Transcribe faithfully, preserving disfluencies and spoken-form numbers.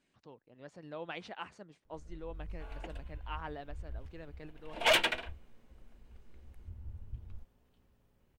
اختار يعني مثلا اللي هو معيشه احسن، مش قصدي اللي هو مكان مثلا مكان اعلى مثلا او كده، بتكلم ان هو